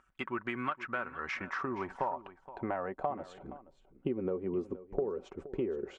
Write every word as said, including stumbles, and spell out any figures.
It would be much better, she truly thought, to marry Coniston, even though he was the poorest of peers.